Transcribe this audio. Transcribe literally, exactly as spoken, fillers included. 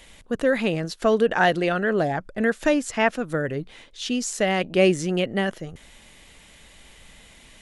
With her hands folded idly on her lap and her face half averted, she sat gazing at nothing.